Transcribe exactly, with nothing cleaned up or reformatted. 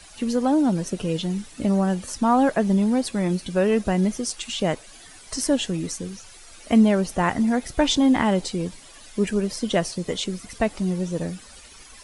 She was alone on this occasion, in one of the smaller of the numerous rooms devoted by Missus Touchett to social uses, and there was that in her expression and attitude which would have suggested that she was expecting a visitor.